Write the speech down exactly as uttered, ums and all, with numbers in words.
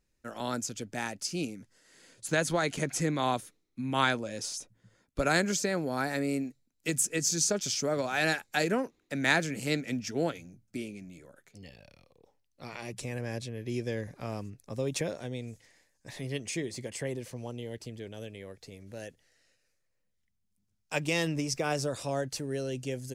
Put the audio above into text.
are on such a bad team. So that's why I kept him off my list. But I understand why. I mean, it's it's just such a struggle. I I don't imagine him enjoying being in New York. No, I can't imagine it either. Um, although he chose, I mean, he didn't choose. He got traded from one New York team to another New York team. But again, these guys are hard to really give the